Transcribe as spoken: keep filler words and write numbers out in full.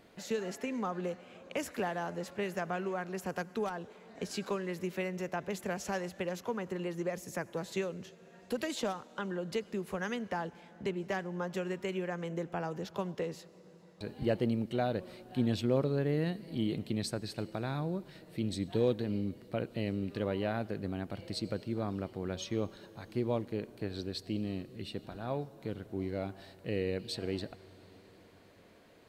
La gestió d'este immoble és clara després d'avaluar l'estat actual, així com les diferents etapes traçades per a escometre les diverses actuacions. Tot això amb l'objectiu fonamental d'evitar un major deteriorament del Palau dels Comtes. Ja tenim clar quin és l'ordre i en quin estat està el Palau, fins i tot hem, hem treballat de manera participativa amb la població a què vol que, que es destini aquest Palau, que recull eh, serveis